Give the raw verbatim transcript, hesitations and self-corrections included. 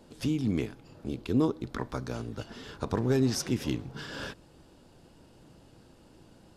В фильме не кино и пропаганда, а пропагандистский фильм.